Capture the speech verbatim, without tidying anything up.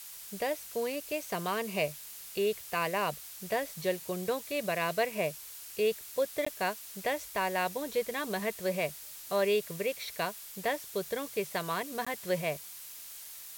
दस कुएं के समान है, एक तालाब दस जलकुंडों के बराबर है, एक पुत्र का दस तालाबों जितना महत्व है, और एक वृक्ष का दस पुत्रों के समान महत्व है।